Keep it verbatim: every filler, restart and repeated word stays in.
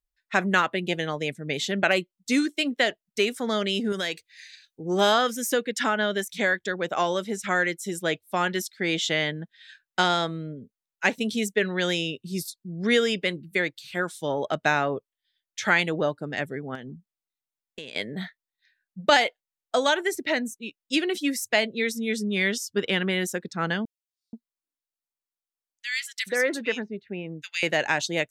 have not been given all the information. But I do think that Dave Filoni, who like loves Ahsoka Tano, this character with all of his heart, it's his like fondest creation. Um, I think he's been really, he's really been very careful about trying to welcome everyone in. But a lot of this depends, even if you've spent years and years and years with animated Ahsoka Tano, there is a difference, there is between, a difference between the way that Ashley Eckstein